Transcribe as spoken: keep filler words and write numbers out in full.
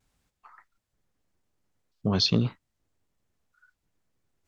¿O así?